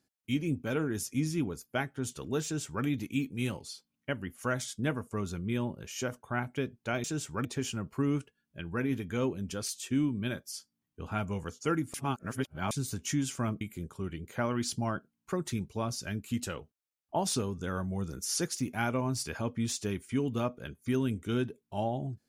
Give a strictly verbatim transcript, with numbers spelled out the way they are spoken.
Eating better is easy with Factor's delicious, ready-to-eat meals. Every fresh, never-frozen meal is chef-crafted, dietitian, dietitian approved, and ready to go in just two minutes. You'll have over thirty-five options to choose from, including Calorie Smart, Protein Plus, and Keto. Also, there are more than sixty add-ons to help you stay fueled up and feeling good all